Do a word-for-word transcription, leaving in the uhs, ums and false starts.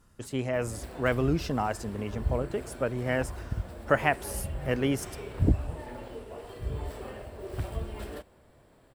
He has revolutionized Indonesian politics, but he has perhaps at least